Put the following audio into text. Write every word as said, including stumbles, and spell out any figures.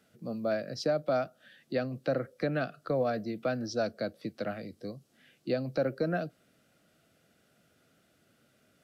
Siapa yang terkena kewajiban zakat fitrah itu, yang terkena